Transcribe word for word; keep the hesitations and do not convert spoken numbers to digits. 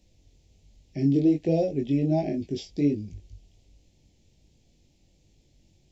Angelica, Regina, and Christine.